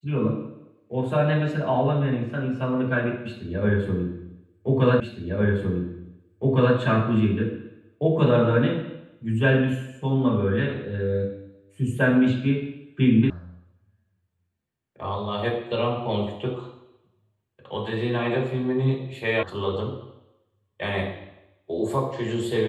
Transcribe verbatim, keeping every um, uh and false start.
Bitiriyorlar. O sahne mesela ağlamayan insan insanlığını kaybetmiştir ya öyle söyleyeyim. O kadar ya öyle söyleyeyim. O kadar çarpıcıydı. O kadar da hani güzel bir sonla böyle e, süslenmiş bir filmdi. Allah hep dram konuştuk. O dediğin Ayda filmini şey hatırladım. Yani o ufak çocuğu seviyorum.